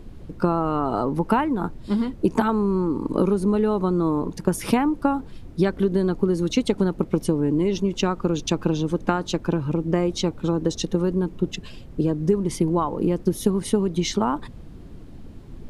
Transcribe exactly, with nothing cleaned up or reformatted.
така вокальна, угу. і там розмальовано така схемка, як людина, коли звучить, як вона пропрацьовує нижню чакру, чакра живота, чакра грудей, чакра, де щитовидна. Тут я дивлюся і вау, я до всього-всього дійшла.